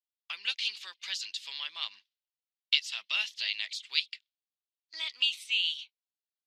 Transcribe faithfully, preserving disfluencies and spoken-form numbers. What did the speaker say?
I'm looking for a present for my mum. It's her birthday next week. Let me see.